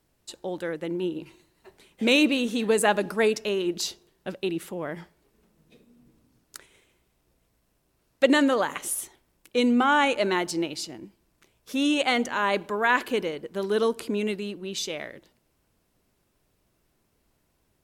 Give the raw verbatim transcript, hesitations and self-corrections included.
older than me. Maybe he was of a great age of eighty-four. But nonetheless, in my imagination, he and I bracketed the little community we shared.